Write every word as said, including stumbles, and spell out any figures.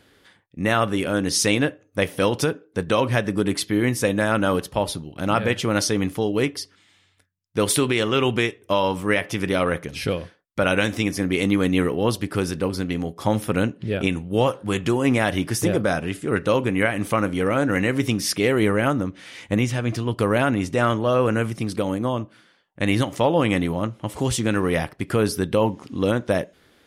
Now the owner's seen it. They felt it. The dog had the good experience. They now know it's possible. And I yeah. bet you when I see him in four weeks, there'll still be a little bit of reactivity, I reckon. Sure. But I don't think it's going to be anywhere near it was because the dog's going to be more confident yeah. in what we're doing out here. Because think yeah. about it. If you're a dog and you're out in front of your owner and everything's scary around them and he's having to look around and he's down low and everything's going on and he's not following anyone, of course you're going to react because the dog learnt that